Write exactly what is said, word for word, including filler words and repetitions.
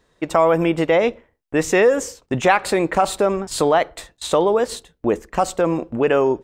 guitar with me today. This is the Jackson Custom Select Soloist with Custom Widow